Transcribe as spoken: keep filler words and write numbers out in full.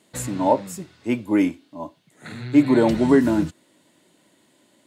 Sinopse, Rei Gray. Ó. Rei Gray é um governante